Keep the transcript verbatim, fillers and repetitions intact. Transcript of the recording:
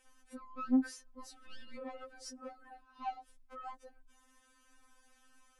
The monks was really one of his own half-brother.